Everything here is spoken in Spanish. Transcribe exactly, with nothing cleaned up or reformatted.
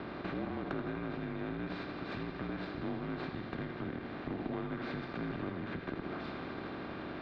Uno de las lineales simples, dobles y triples, lo cual existe en la bicicleta.